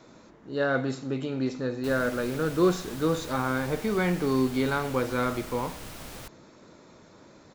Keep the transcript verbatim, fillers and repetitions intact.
Yeah, bus baking business. Yeah, like you know those those. Uh, have you went to Geylang Bazaar before?